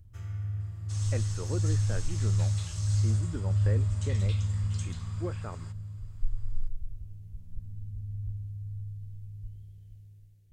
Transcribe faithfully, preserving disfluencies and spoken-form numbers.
Elle se redressa vivement et vit devant elle Keinec et Boishardy.